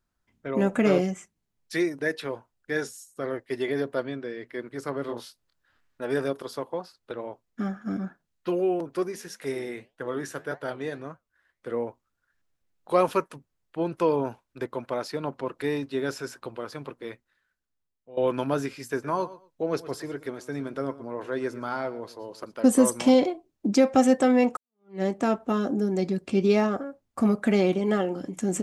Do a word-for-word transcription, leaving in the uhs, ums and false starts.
¿No Pero, pero crees? sí, de hecho, que es a lo que llegué yo también, de que empiezo a ver los- la vida de otros ojos, pero Ajá. tú, tú dices que te volviste atea también, ¿no? Pero, ¿cuál fue tu punto de comparación o por qué llegaste a esa comparación? Porque, o nomás dijiste, no, ¿cómo es posible que me estén inventando como los Reyes Magos o Santa Pues es Claus, ¿no? que yo pasé también como una etapa donde yo quería como creer en algo. Entonces